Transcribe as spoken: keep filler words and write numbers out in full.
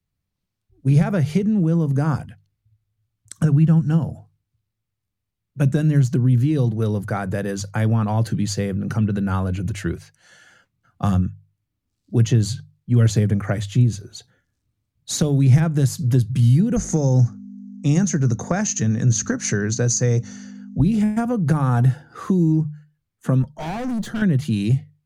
We have a hidden will of God that we don't know. But then there's the revealed will of God that is, I want all to be saved and come to the knowledge of the truth, um, which is you are saved in Christ Jesus. So we have this, this beautiful answer to the question in scriptures that say, we have a God who from all eternity